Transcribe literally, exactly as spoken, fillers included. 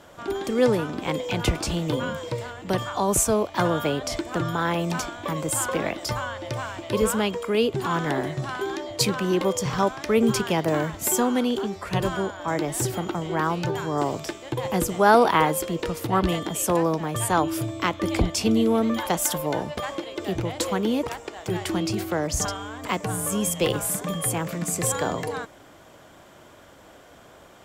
thrilling and entertaining, but also elevate the mind and the spirit. It is my great honor to be able to help bring together so many incredible artists from around the world, as well as be performing a solo myself at the Continuum Festival, April twentieth through twenty-first at Z Space in San Francisco.